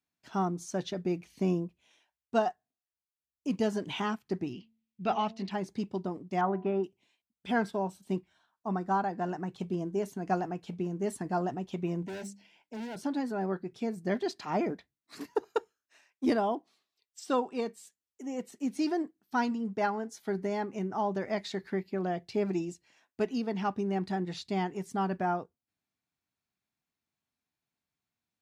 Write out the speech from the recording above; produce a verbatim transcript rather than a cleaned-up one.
become such a big thing, but it doesn't have to be. But oftentimes people don't delegate. Parents will also think, oh my God, I got to let my kid be in this, and I got to let my kid be in this, and I got to let my kid be in this. And, you know, sometimes when I work with kids, they're just tired, you know? So it's, it's, it's even finding balance for them in all their extracurricular activities, but even helping them to understand it's not about